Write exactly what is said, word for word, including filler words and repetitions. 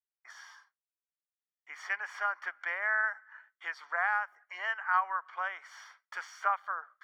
He sent his son to bear his wrath in our place, to suffer